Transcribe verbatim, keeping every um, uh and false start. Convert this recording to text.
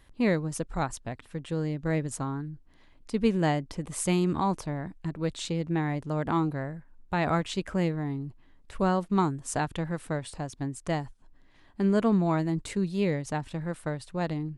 Here was a prospect for Julia Brabazon, to be led to the same altar at which she had married Lord Ongar, by Archie Clavering, twelve months after her first husband's death, and little more than two years after her first wedding.